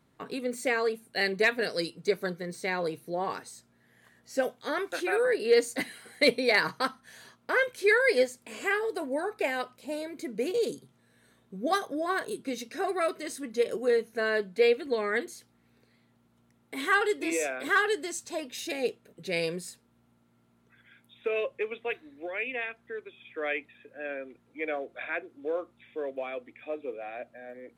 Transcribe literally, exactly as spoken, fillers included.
even Sally, and definitely different than Sally Floss. So I'm curious, yeah, I'm curious how the workout came to be. What, what, because you co-wrote this with with uh, David Lawrence. How did this, yeah. how did this take shape, James? So it was like right after the strikes, and, you know, hadn't worked for a while because of that. And